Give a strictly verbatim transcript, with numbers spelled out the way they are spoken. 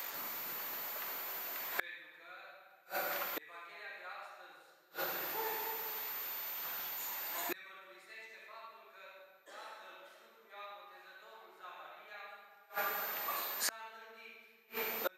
S-a întâlnit în